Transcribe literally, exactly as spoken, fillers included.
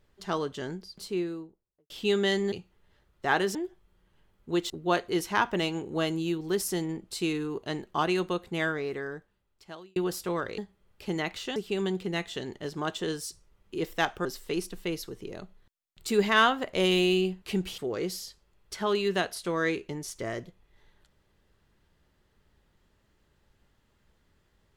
intelligence to human, that is which what is happening when you listen to an audiobook narrator tell you a story. Connection, the human connection, as much as if that person is face to face with you. To have a computer voice tell you that story instead.